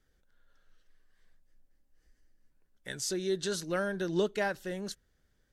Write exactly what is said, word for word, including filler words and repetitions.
And so you just learn to look at things